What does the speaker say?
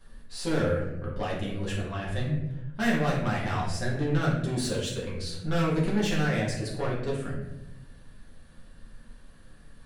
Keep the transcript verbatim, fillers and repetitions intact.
"Sir," replied the Englishman, laughing, "I am like my house, and do not do such things. No, the commission I ask is quite different."